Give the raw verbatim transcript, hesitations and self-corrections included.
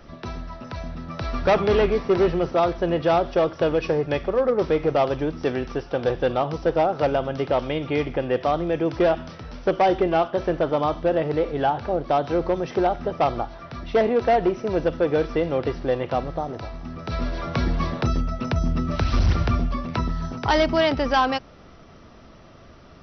कब मिलेगी सीवरेज मसाइल से निजात? चौक सर्वर शहीद में करोड़ों रुपए के बावजूद सीवरेज सिस्टम बेहतर न हो सका। गल्ला मंडी का मेन गेट गंदे पानी में डूब गया। सफाई के नाक़िस इंतजाम पर अहले इलाका और ताजरों को मुश्किलात का सामना। शहरियों का डीसी मुजफ्फरगढ़ से नोटिस लेने का मुतालबा। अलीपुर इंतजामिया